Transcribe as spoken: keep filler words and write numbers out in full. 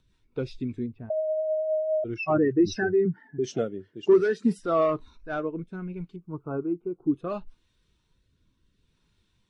داشتیم تو این چند آره بشنویم بشنویم گذاشت نیست. در واقع میتونم بگم که یک مصاحبه‌ای که کوتاه